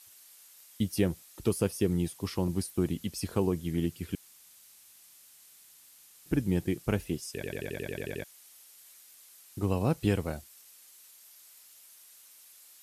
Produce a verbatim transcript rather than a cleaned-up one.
И тем, кто совсем не искушен в истории и психологии великих людей, предметы профессия. Глава первая.